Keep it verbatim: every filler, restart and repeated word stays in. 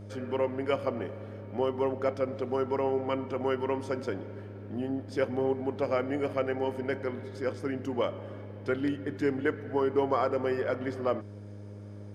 suñ borom mi nga xam ne mooy borom kàttan te mooy borom man te mooy borom sañ-sañ ñu Cheikh Mouhamadou Mountakha mi nga xam ne moo fi nekkal Cheikh Serigne Touba te liy itteem lépp mooy doomu aadama yi ak l'islam